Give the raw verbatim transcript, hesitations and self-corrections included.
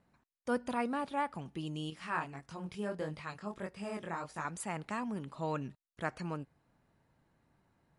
โดยไตรมาสแรกของปีนี้ค่ะนักท่องเที่ยวเดินทางเข้าประเทศราว สามแสนเก้าหมื่น คนรัฐมนตรี